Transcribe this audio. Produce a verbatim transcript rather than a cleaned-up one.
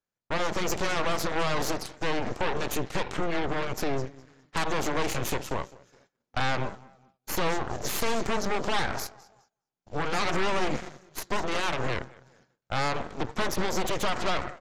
One of the things that came out of lesson was it's very important that you pick who you're going to have those relationships with. Um, so, same principal class. We're not really splitting the atom here. Um, the principles that you talked about